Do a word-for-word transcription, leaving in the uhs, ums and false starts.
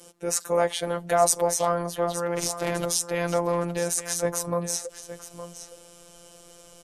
This collection of gospel songs was released in a standalone disc six months.